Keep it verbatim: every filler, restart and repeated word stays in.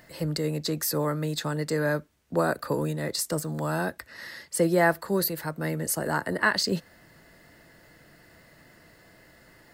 him doing a jigsaw and me trying to do a work call, you know, it just doesn't work. So yeah, of course we've had moments like that. And actually